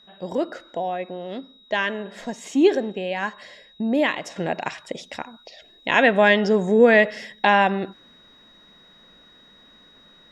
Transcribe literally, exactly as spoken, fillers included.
rückbeugen, dann forcieren wir ja mehr als hundertachtzig Grad. Ja, wir wollen sowohl ähm,